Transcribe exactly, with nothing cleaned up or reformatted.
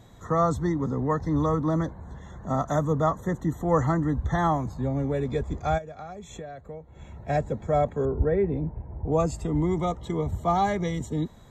Crosby with a working load limit uh, of about fifty-four hundred pounds. The only way to get the eye-to-eye shackle at the proper rating was to move up to a five eighths inch